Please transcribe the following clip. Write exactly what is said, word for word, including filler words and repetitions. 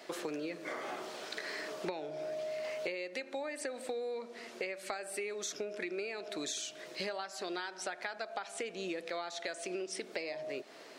Bom, é, depois eu vou é, fazer os cumprimentos relacionados a cada parceria, que eu acho que assim não se perdem.